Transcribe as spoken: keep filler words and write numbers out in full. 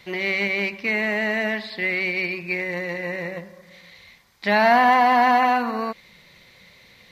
Lekeshige Tao